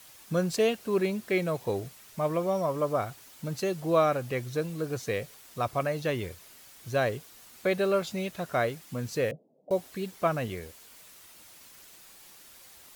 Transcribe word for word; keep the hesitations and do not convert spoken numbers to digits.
मोनसे टूरिं कैन'खौ माब्लाबा-माब्लाबा मोनसे गुवार डेकजों लोगोसे लाफानाय जायो, जाय पैडलर्सनि थाखाय मोनसे ककपिट बानायो।